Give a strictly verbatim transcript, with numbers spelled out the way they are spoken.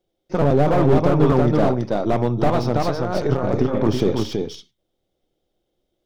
Treballava al voltant d'una unitat, la muntava sencera i repetia el procés.